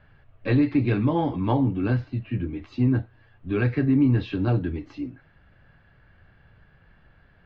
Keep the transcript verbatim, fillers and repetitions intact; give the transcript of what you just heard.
Elle est également membre de l'Institut de médecine de l'Académie nationale de médecine.